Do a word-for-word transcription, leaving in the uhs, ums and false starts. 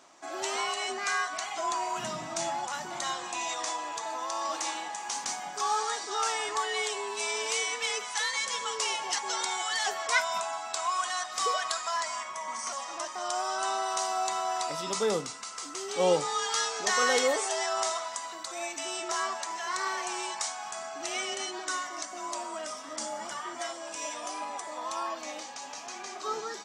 Eh, sino ba yun? Oh, ano pala yun?